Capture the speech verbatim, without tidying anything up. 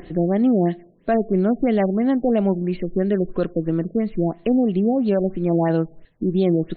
ciudadanía para que no se alarmen ante la movilización de los cuerpos de emergencia en el día y horas señalados, pidiendo su